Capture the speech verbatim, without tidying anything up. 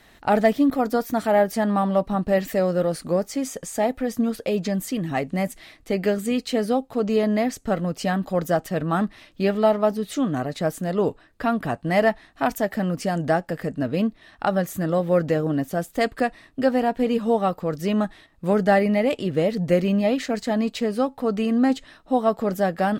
Արտաքին գործոց նախարարության մամլոփամփեր Theodoros Gotsis Cyprus News Agency-ն հայտնեց, թե գղզի չեզոք կոդի ներս բռնության գործաթրման եւ լարվածություն առաջացնելու քանքատները հարցաքննության դակ կգտնվին, ավելցնելով, որ դեղ ունեցած թեփքը գվերապերի հողակորձիմը, որ դարիները ի վեր Դերինյայի շրջանի չեզոք կոդիին մեջ հողակորձական